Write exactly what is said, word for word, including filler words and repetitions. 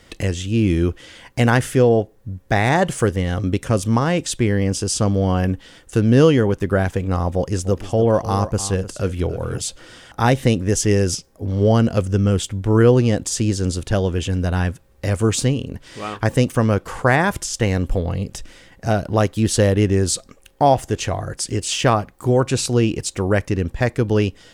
as you, and I feel bad for them because my experience as someone familiar with the graphic novel is the polar, the polar opposite, opposite of yours. I think this is one of the most brilliant seasons of television that I've ever seen. Wow. I think from a craft standpoint, uh, like you said, it is off the charts. It's shot gorgeously. It's directed impeccably.